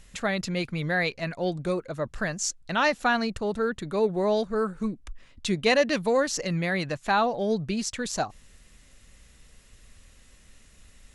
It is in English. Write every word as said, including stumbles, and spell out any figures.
trying to make me marry an old goat of a prince, and I finally told her to go whirl her hoop, to get a divorce and marry the foul old beast herself.